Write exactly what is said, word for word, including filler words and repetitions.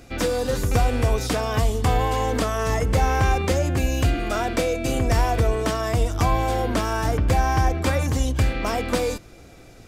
Till the sun don't shine. Oh my God, baby, my baby not aligned. Oh my God, crazy, my crazy.